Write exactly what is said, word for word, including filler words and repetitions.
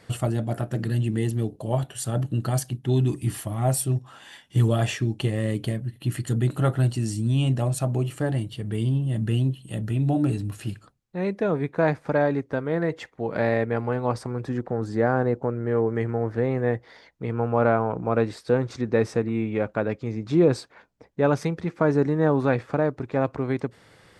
de fazer a batata grande mesmo, eu corto, sabe, com casca e tudo e faço. Eu acho que é que, é, que fica bem crocantezinha e dá um sabor diferente. É bem, é bem, é bem bom mesmo, fica. É, então, eu vi que a airfryer ali também, né? Tipo, é, minha mãe gosta muito de cozinhar, né? Quando meu, meu irmão vem, né? Meu irmão mora, mora distante, ele desce ali a cada quinze dias. E ela sempre faz ali, né? Os airfryer, porque ela aproveita